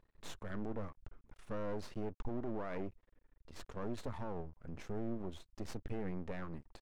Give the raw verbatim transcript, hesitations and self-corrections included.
scrambled up. The furs he had pulled away disclosed a hole, and True was disappearing down it.